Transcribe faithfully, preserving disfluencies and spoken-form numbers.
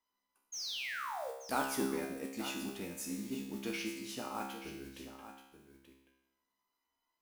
Dazu werden etliche Utensilien unterschiedlicher Art benötigt.